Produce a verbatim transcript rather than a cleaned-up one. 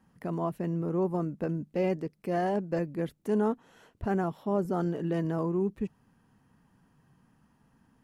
کمافن مروان بمبید که بگرتنا پناخازان لنوروپ